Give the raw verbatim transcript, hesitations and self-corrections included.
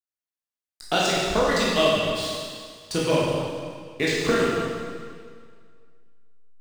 Us encouraging others to vote is critical.